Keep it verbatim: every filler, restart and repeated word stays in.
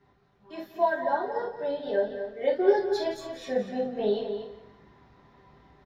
If for longer period, regular checks should be made.